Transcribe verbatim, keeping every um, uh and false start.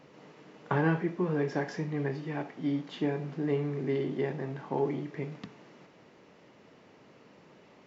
I know People Who Have The exact same name as Yap Ee Chian Lee Ling Yen and Ho Yee Ping